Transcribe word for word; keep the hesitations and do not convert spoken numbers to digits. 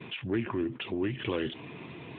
regrouped a week later.